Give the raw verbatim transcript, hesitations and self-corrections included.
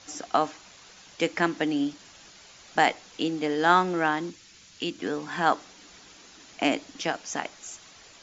of the company, but in the long run, it will help at job sites.